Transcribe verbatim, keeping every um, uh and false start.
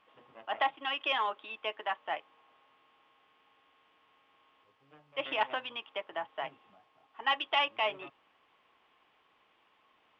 私の意見を聞いてください。ぜひ遊びに来てください。花火大会に